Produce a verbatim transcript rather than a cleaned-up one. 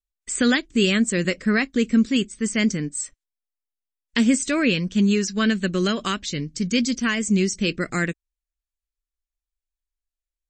Select the answer that correctly completes the sentence. A historian can use one of the below option to digitize newspaper articles.